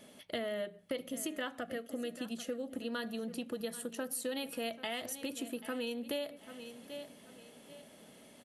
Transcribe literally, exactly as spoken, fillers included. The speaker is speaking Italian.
Eh, perché si tratta, per, come ti dicevo prima, di un tipo di associazione che è specificamente